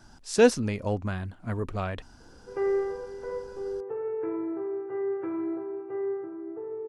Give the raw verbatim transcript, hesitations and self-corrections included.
"Certainly, old man," I replied.